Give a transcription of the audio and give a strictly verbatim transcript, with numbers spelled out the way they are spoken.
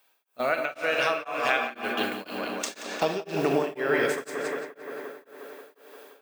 All right, now Fred, how long have you lived in Des Moines? I've lived in Des Moines area for